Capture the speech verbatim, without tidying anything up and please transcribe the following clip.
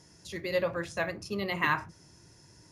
distributed over seventeen and a half